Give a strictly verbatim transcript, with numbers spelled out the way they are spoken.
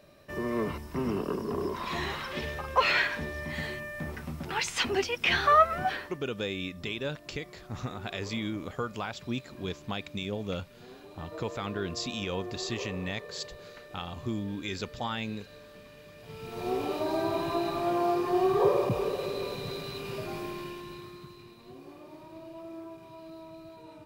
Oh, oh, somebody come! A little bit of a data kick, as you heard last week with Mike Neal, the uh, co-founder and C E O of Decision Next, uh, who is applying